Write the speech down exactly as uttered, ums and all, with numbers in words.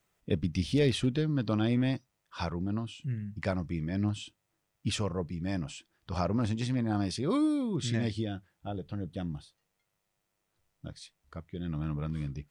Επιτυχία ισούται με το να είμαι χαρούμενος, mm. ικανοποιημένος, ισορροπημένος. Το χαρούμενος δεν σημαίνει να είμαι εσύ, ου, συνέχεια, ναι. Α, λεπτόν για πιάν μας. Εντάξει, κάποιον ενωμένο πράγμα γιατί.